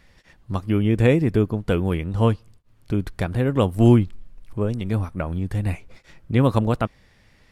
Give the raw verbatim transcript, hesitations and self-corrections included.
Mặc dù như thế thì tôi cũng tự nguyện thôi. Tôi cảm thấy rất là vui với những cái hoạt động như thế này. Nếu mà không có tâm